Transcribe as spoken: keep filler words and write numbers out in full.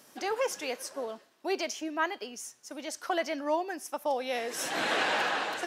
do history at school. We did humanities, so we just coloured in Romans for four years. So